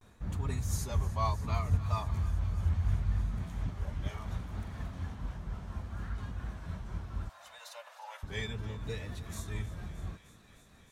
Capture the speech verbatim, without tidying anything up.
twenty-seven miles an hour in the car. Right now. It's really starting to pull away from the edge, a little bit, as you can see.